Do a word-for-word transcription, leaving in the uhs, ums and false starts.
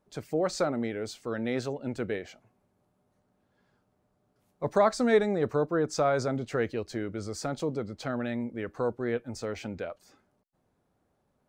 to four centimeters for a nasal intubation. Approximating the appropriate size endotracheal tube is essential to determining the appropriate insertion depth.